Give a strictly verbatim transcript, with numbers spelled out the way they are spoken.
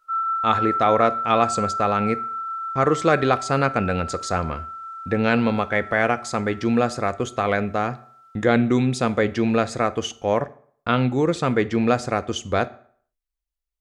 Ahli Taurat Allah semesta langit haruslah dilaksanakan dengan seksama, dengan memakai perak sampai jumlah seratus talenta, gandum sampai jumlah seratus kor, anggur sampai jumlah seratus bat,